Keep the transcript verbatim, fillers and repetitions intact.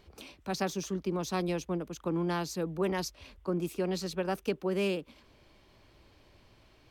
pasar sus últimos años, bueno, pues con unas buenas condiciones. Es verdad que puede